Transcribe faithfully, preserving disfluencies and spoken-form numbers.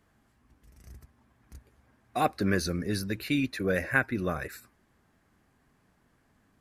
Optimism is the key to a happy life.